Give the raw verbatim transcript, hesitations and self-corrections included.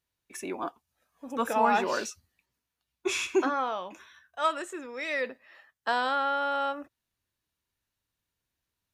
that you want. Oh, the floor is yours. oh. Oh, this is weird. Um...